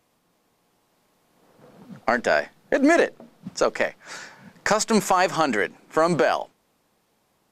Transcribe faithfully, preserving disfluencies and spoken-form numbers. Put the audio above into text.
Aren't I? Admit it. It's okay. Custom five hundred from Bell.